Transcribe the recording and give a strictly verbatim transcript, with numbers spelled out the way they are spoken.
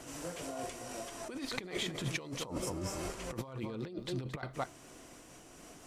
With its connection to John Thompson, providing a link to the Black Black